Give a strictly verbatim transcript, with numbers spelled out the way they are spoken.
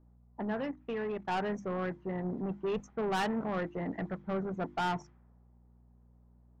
Another theory about its origin negates the Latin origin and proposes a Basque